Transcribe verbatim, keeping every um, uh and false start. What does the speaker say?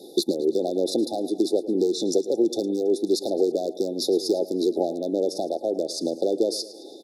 is made. And I know sometimes with these recommendations, like every ten years, we just kind of weigh back in, sort of see how things are going. And I know that's not that hard to estimate, but I guess